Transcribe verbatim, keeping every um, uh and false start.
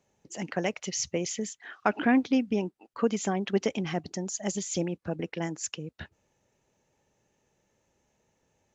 and collective spaces are currently being co-designed with the inhabitants as a semi-public landscape.